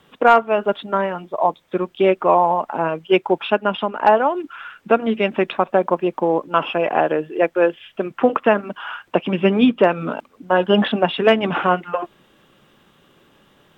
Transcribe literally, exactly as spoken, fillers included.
sprawę, zaczynając od drugiego wieku przed naszą erą do mniej więcej czwartego wieku naszej ery. Jakby z tym punktem, takim zenitem, największym nasileniem handlu